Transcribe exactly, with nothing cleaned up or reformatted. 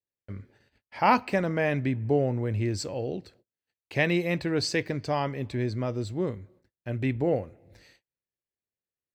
How can a man be born when he is old? Can he enter a second time into his mother's womb and be born?